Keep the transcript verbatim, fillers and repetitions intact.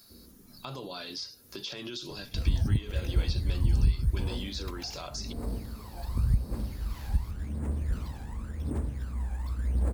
Otherwise, the changes will have to be re-evaluated manually when the user restarts.